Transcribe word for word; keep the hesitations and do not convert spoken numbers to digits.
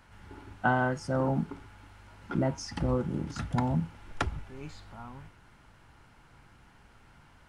Uh, so let's go to spawn. Okay, spawn.